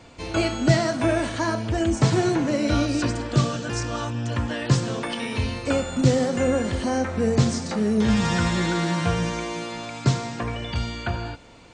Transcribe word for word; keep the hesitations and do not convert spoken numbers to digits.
It never happens to me. Love's just a door that's locked and there's no key. It never happens to me.